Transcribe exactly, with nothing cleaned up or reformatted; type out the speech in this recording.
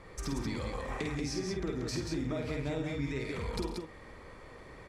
Estudio, edición y producción de imagen, audio y video.